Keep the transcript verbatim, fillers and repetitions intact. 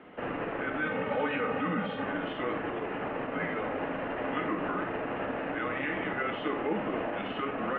And then all you gotta do is, is set the thing up, window curtain. You know, you, you gotta set both of them. Just set the right